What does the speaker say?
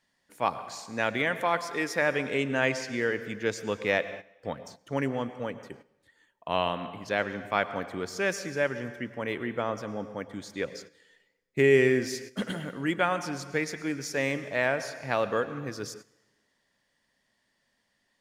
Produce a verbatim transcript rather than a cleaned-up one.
Fox. Now, De'Aaron Fox is having a nice year if you just look at points, twenty-one point two. Um, he's averaging five point two assists. He's averaging three point eight rebounds and one point two steals. His rebounds is basically the same as Halliburton. His